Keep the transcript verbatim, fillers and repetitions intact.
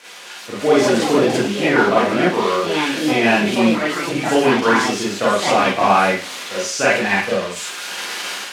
the poison is put into the ear by the Emperor, and he, he fully embraces his dark side by the second act of